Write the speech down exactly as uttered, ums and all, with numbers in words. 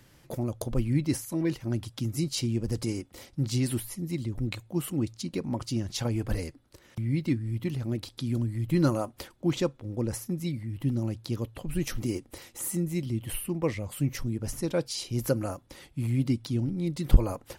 공라 코바 유디 성웰 향하기 긴진 체유바데 제수 신지 리공기 꾸숭의 찌게 막지야 차유바레 유디 유들 향하기 기용 유디나라 꾸샤 봉골라 신지 유디나라 기가 톱수 중대 신지 리드 숨바 작순 중유바 세라 체점라 유디 기용 인진 돌라